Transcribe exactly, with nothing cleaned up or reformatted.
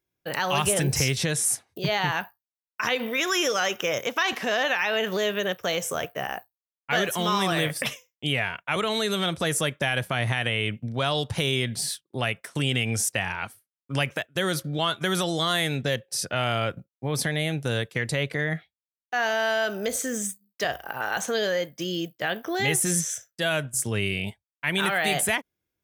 and elegant. Ostentatious. Yeah. I really like it. If I could, I would live in a place like that. I would smaller. only live. Yeah, I would only live in a place like that if I had a well-paid like cleaning staff. Like that, there was one. There was a line that. Uh, what was her name? The caretaker. Uh, Missus D- uh, something with a D. Douglas. Missus Dudsley. I mean, All it's right. the exact